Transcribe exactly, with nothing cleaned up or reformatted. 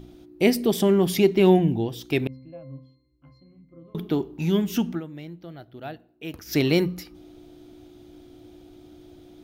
Estos son los siete hongos que mezclados hacen un producto y un suplemento natural excelente.